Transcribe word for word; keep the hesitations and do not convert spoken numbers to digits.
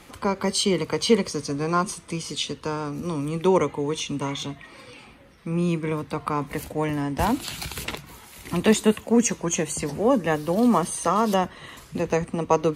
Качели. Качели, кстати, двенадцать тысяч. Это, ну, недорого очень даже. Мебель вот такая прикольная, да? Ну, то есть тут куча-куча всего для дома, сада. Вот это наподобие